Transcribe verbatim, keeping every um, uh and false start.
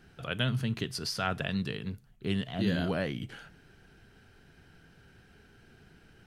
I don't think it's a sad ending in any yeah. way.